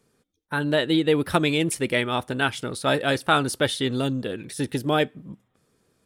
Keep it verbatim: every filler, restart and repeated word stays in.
And they they were coming into the game after nationals. So I, I found, especially in London, because my